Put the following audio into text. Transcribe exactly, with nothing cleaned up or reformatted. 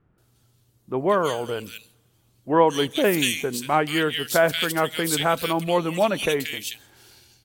the world and worldly things. And my years of pastoring, I've seen it happen on more than one occasion.